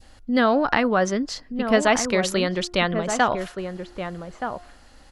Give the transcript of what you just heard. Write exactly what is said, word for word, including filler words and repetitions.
No, I wasn't, because no, I scarcely I understand because myself. I scarcely understand myself.